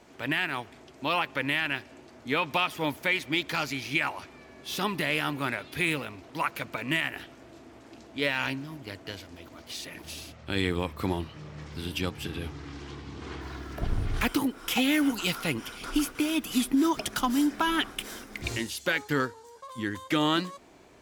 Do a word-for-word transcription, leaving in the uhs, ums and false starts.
Banana, more like banana. Your boss won't face me cause he's yellow. Someday I'm gonna peel him like a banana. Yeah, I know that doesn't make much sense. Hey, you lot, come on. There's a job to do. I don't care what you think. He's dead. He's not coming back. Inspector, you're gone.